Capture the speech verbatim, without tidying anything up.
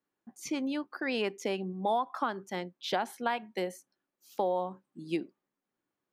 continue creating more content just like this for you.